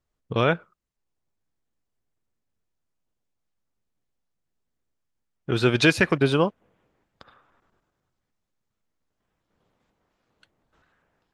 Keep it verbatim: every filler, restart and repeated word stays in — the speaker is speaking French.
Ouais. Et vous avez déjà essayé contre des humains?